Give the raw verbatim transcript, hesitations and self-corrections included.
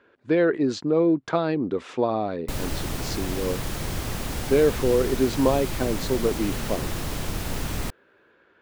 "There is no time to fly," answered the Signor. "Therefore it is my counsel that we fight."